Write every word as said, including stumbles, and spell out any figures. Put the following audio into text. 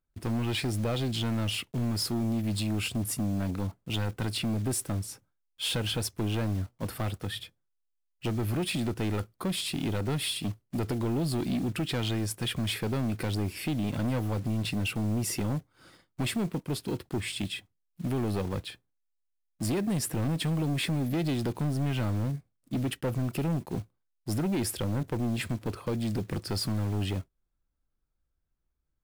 to może się zdarzyć, że nasz umysł nie widzi już nic innego, że tracimy dystans, szersze spojrzenie, otwartość. Żeby wrócić do tej lekkości i radości, do tego luzu i uczucia, że jesteśmy świadomi każdej chwili, a nie owładnięci naszą misją, musimy po prostu odpuścić, wyluzować. Z jednej strony ciągle musimy wiedzieć, dokąd zmierzamy i być w pewnym kierunku. Z drugiej strony powinniśmy podchodzić do procesu na luzie.